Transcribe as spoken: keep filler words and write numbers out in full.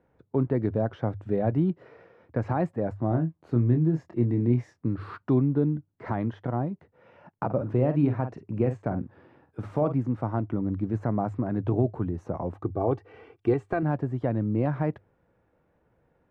und der Gewerkschaft Verdi. Das heißt erstmal, zumindest in den nächsten Stunden kein Streik. Aber Verdi hat gestern vor diesen Verhandlungen gewissermaßen eine Drohkulisse aufgebaut. Gestern hatte sich eine Mehrheit